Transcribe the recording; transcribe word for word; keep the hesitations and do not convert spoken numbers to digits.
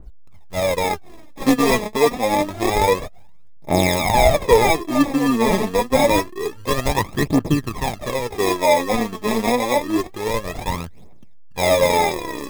that uh, people in Portland have uh, have to have E C running. They've got a, been almost fifty-two percent chance of uh, running the game. I don't know what E S P N is saying, but uh,